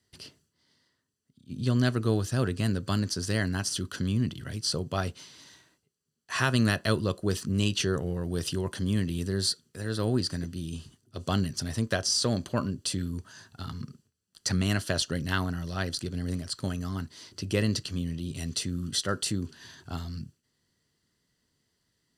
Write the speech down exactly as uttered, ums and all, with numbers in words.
you'll never go without. Again, the abundance is there, and that's through community, right? So by having that outlook with nature or with your community, there's there's always going to be abundance. And I think that's so important to um, to manifest right now in our lives, given everything that's going on, to get into community and to start to um,